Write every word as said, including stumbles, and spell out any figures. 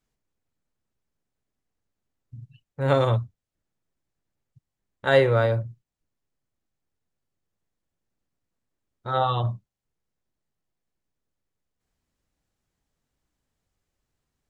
اه. ايوه ايوه. اه.